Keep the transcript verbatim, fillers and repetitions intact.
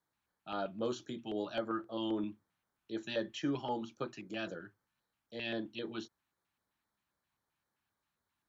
uh, most people will ever own if they had two homes put together. And it was